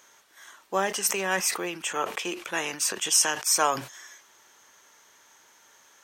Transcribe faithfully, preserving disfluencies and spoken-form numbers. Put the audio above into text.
Why does the ice cream truck keep playing such a sad song?